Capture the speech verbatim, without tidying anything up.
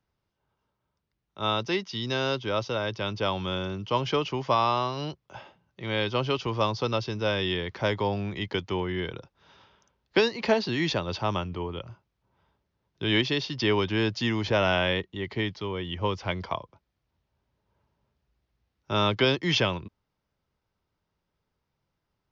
呃，这一集呢，主要是来讲讲我们装修厨房，因为装修厨房算到现在也开工一个多月了，跟一开始预想的差蛮多的，有一些细节我觉得记录下来也可以作为以后参考。呃，跟预想